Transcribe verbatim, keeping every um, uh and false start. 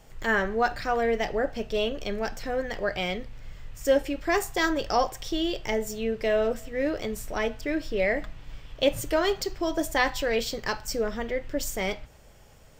um, what color that we're picking and what tone that we're in. So if you press down the Alt key as you go through and slide through here, it's going to pull the saturation up to one hundred percent.